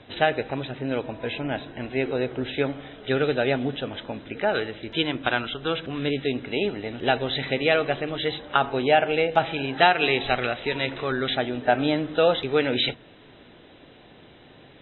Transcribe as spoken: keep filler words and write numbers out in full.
sabe que estamos haciéndolo con personas en riesgo de exclusión, yo creo que todavía mucho más complicado. Es decir, tienen para nosotros un mérito increíble, ¿no? La consejería lo que hacemos es apoyarle, facilitarle esas relaciones con los ayuntamientos y bueno, y se